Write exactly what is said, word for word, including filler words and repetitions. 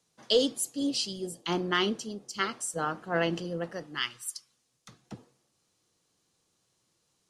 Eight species and nineteen taxa currently recognized.